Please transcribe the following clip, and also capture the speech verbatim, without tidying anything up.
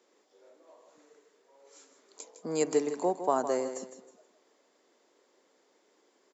недалеко падает